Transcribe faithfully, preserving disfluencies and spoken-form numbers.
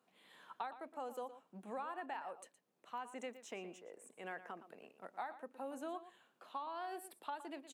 Our proposal brought about positive changes in our company, or our proposal caused positive